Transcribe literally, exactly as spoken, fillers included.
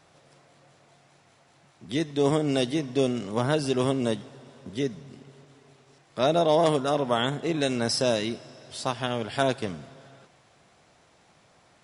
جدهن جد وهزلهن جد. قال رواه الأربعة إلا النسائي، صححه الحاكم.